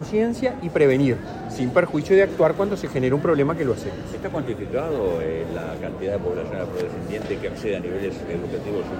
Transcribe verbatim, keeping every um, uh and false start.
Ciencia y prevenir, sin perjuicio de actuar cuando se genera un problema que lo hacemos. ¿Está cuantificado eh, la cantidad de población afrodescendiente que accede a niveles educativos